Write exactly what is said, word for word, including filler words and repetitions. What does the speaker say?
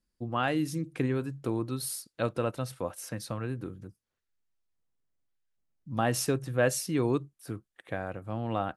O mais incrível de todos é o teletransporte, sem sombra de dúvida. Mas se eu tivesse outro, cara, vamos lá.